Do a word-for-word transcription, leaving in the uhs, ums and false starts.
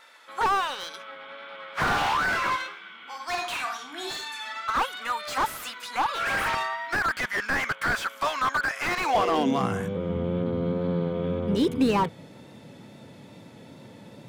Hey! When can we meet? I know just the place. Never give your name, address, or phone number to anyone online. Meet me at